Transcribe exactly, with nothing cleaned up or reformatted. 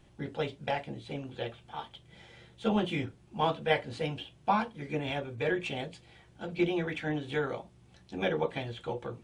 replaced back in the same exact spot. So once you mount it back in the same spot, you're going to have a better chance of getting a return of zero, no matter what kind of scope or